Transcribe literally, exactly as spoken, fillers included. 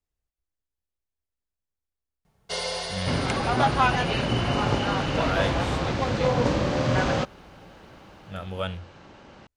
لا مغني.